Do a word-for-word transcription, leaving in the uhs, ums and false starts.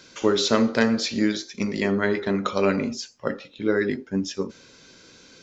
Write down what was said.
were sometimes used in the American colonies, particularly Pennsylvania.